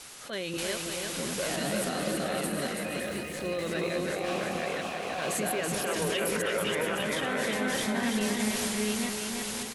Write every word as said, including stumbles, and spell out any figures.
playing it. It's a little bit younger. Uh, C C has double.